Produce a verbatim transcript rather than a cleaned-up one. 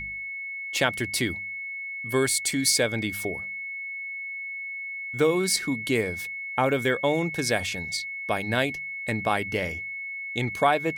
Chapter two, verse two seventy-four. Those who give out of their own possessions by night and by day, in private